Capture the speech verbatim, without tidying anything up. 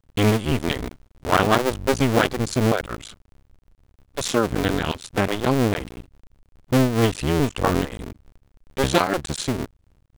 In the evening, while I was busy writing some letters, a servant announced that a young lady, who refused her name, desired to see me.